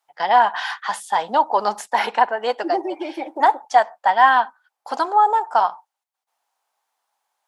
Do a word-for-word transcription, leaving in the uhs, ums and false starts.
だからはっさいのこの伝え方でとかってなっちゃったら子供はなんか